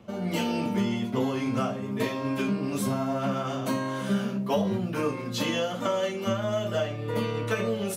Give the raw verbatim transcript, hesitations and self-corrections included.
Nhưng vì tôi ngại nên đứng xa, con đường chia hai ngã đành cánh